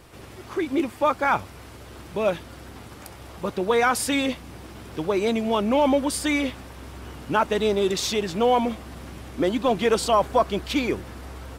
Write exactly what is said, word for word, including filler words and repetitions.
It creeped me the fuck out. But, but the way I see it, the way anyone normal would see it, not that any of this shit is normal, man, you gonna get us all fucking killed.